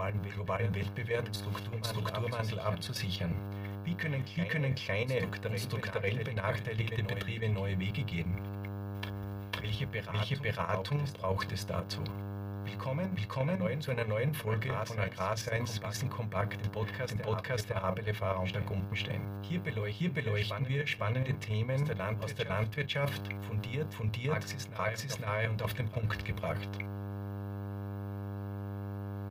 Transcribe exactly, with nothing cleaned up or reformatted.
globalen Wettbewerb Strukturwandel abzusichern? Wie können, wie können kleine und strukturell benachteiligte Betriebe neue Wege gehen? Welche Beratung, Welche Beratung braucht es dazu? Willkommen, willkommen neuen, zu einer neuen Folge von Agrarscience Wissen Kompakt, dem Podcast, dem Podcast der A B L F A Raumstadt Gumpenstein. Hier beleuchten, hier beleuchten wir spannende Themen der aus der Landwirtschaft, fundiert, fundiert, praxisnahe, praxisnahe und auf den Punkt gebracht.